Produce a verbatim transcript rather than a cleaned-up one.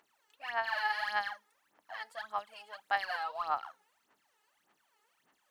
แกแฟนฉันเขาทิ้งฉันไปแล้วอะ